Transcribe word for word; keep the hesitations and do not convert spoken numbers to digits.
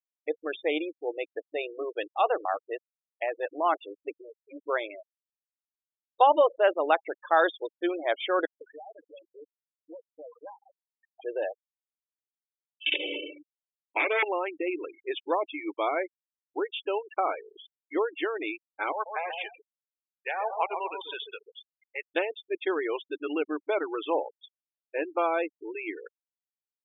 if Mercedes will make the same move in other markets as it launches the E Q brand. Volvo says electric cars will soon have shorter to this. AutoLine Daily is brought to you by Bridgestone Tires. Your journey, our passion. Dow Automotive Systems. Advanced materials that deliver better results. And by Lear.